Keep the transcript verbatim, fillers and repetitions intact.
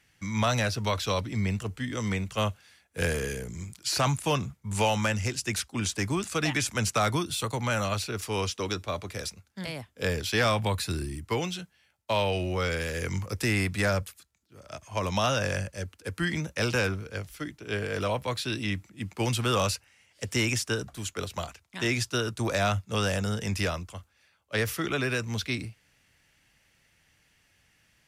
mange af os er vokset op i mindre byer, mindre øh, samfund, hvor man helst ikke skulle stikke ud, fordi ja. hvis man stak ud, så kunne man også få stukket et par på kassen. Mm. Ja, ja. Øh, så jeg er opvokset i Bogense, og, øh, og det, jeg holder meget af, af, af byen. Alle, der er, er født øh, eller opvokset i, i Bogense, ved også, at det er ikke et sted, du spiller smart. Ja. Det er ikke et sted, du er noget andet end de andre. Og jeg føler lidt, at måske